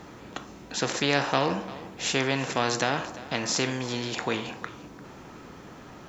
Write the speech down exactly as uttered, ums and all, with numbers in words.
Sophia Hull Shirin Fozdar and SIM Yi Hui